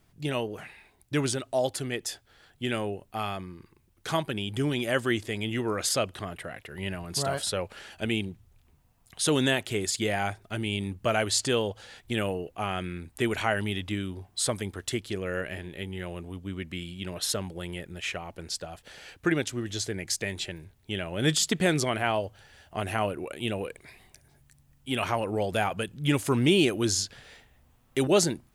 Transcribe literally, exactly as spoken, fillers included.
you know, there was an ultimate, you know, um, company doing everything and you were a subcontractor, you know, and stuff. Right. So, I mean, so in that case, yeah, I mean, but I was still, you know, um, they would hire me to do something particular and, and, you know, and we, we would be, you know, assembling it in the shop and stuff. Pretty much we were just an extension, you know, and it just depends on how, on how it, you know, you know, how it rolled out. But, you know, for me, it was, it wasn't